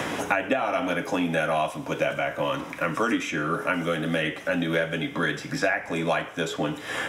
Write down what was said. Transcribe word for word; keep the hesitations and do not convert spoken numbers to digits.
I doubt I'm going to clean that off and put that back on. I'm pretty sure I'm going to make a new ebony bridge exactly like this one,